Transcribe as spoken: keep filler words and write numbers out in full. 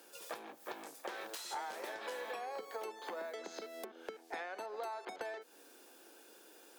I am an echoplex, analog